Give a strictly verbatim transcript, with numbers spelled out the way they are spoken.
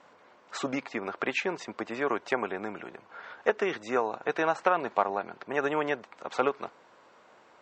субъективных причин симпатизируют тем или иным людям. Это их дело, это иностранный парламент. Мне до него нет абсолютно